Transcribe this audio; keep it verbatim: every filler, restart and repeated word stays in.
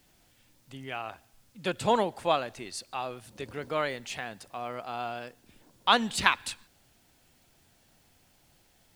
The, uh, the tonal qualities of the Gregorian chant are uh, untapped.